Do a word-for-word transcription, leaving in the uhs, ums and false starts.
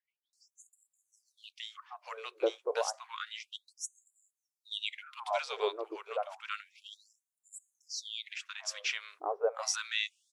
hodnotný testování. Někdo potvrzoval tu hodnotu v tu danou chvíli. Když tady cvičím na zemi,